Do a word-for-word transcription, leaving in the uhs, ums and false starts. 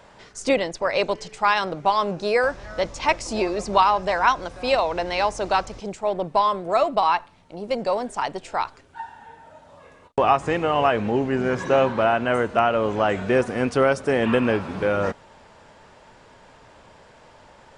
Students were able to try on the bomb gear that techs use while they're out in the field, and they also got to control the bomb robot and even go inside the truck. I've seen it on like movies and stuff, but I never thought it was like this interesting. And then the, the